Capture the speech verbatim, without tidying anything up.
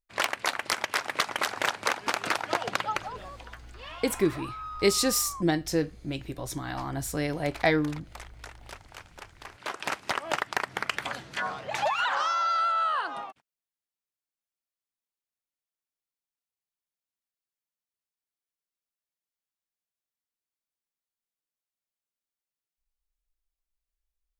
It's goofy. It's just meant to make people smile, honestly. Like, I...